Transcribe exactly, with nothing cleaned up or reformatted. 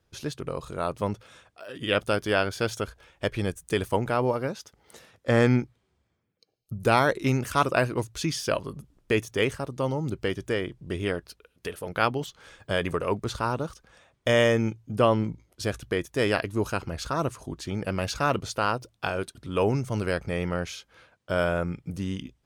beslist door de Hoge Raad. Want uh, je hebt uit de jaren zestig heb je het telefoonkabelarrest. En daarin gaat het eigenlijk over precies hetzelfde. De P T T gaat het dan om. De P T T beheert telefoonkabels. Uh, die worden ook beschadigd. En dan zegt de P T T, ja, ik wil graag mijn schade vergoed zien. En mijn schade bestaat uit het loon van de werknemers um, die